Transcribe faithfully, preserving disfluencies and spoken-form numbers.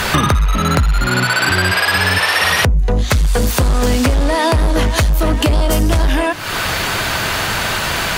I'm falling in love, forgetting the hurt.